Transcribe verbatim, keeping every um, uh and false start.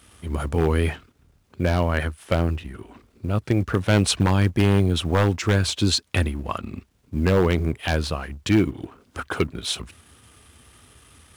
My boy, now I have found you. Nothing prevents my being as well-dressed as anyone, knowing as I do the goodness of